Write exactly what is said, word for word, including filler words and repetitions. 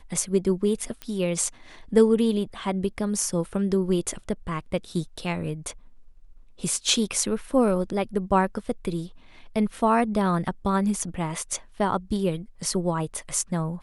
as with the weight of years, though really it had become so from the weight of the pack that he carried. His cheeks were furrowed like the bark of a tree, and far down upon his breast fell a beard as white as snow.